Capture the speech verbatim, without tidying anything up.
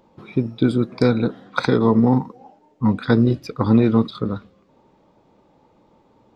Puis deux autels pré-romans en granit ornés d'entrelacs.